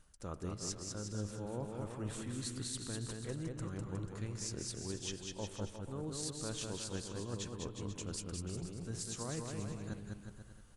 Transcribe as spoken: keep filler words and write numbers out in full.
Studies and therefore have refused to spend any time on cases which offer no special psychological interest to me. The striking